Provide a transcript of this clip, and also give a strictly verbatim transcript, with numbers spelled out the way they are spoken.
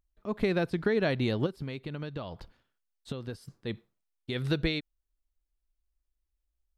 okay, that's a great idea. Let's make him an adult. So this, they give the baby